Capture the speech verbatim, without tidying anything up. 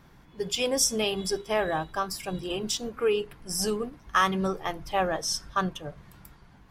The genus name "Zoothera" comes from the Ancient Greek "zoon", animal, and "theras", hunter.